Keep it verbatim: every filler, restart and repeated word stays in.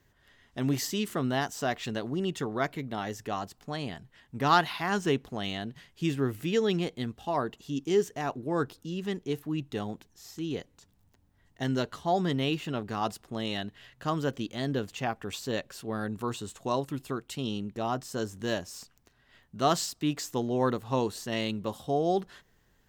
And we see from that section that we need to recognize God's plan. God has a plan. He's revealing it in part. He is at work even if we don't see it. And the culmination of God's plan comes at the end of chapter six, where in verses twelve through thirteen, God says this, "Thus speaks the Lord of hosts, saying, Behold,